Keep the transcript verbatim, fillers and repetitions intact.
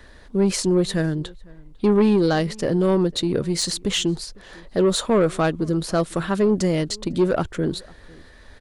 Reason returned. He realized the enormity of his suspicions, and was horrified with himself for having dared to give utterance